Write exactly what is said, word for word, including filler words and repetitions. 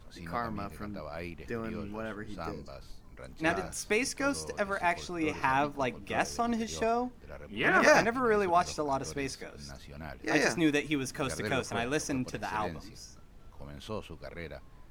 karma from doing whatever he did. Now, did Space Ghost ever actually have, like, guests on his show? Yeah. I never, yeah. I never really watched a lot of Space Ghost. Yeah, I just yeah. knew that he was coast to coast, and I listened to the albums.